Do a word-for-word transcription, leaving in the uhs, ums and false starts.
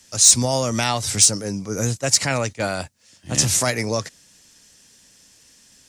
a smaller mouth for some, and that's kind of like a, that's yeah. a frightening look.